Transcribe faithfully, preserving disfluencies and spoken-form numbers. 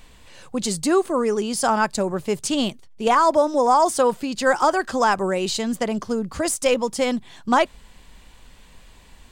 which is due for release on October fifteenth. The album will also feature other collaborations that include Chris Stapleton, Mike